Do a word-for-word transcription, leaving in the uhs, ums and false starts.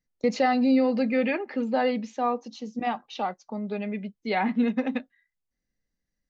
Geçen gün yolda görüyorum kızlar elbise altı çizme yapmış artık onun dönemi bitti yani.